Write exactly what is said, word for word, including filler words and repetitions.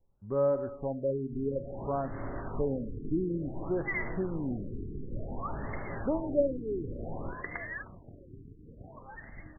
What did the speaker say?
Better somebody be up front saying B fifteen. Bingo!